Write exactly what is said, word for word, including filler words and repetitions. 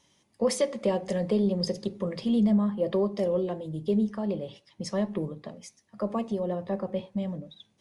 Ostjate teatel on tellimused kippunud hilinema ja tootel olla mingi kemikaalilehk, mis vajab tuulutamist, aga padi olevat väga pehme ja mõnus.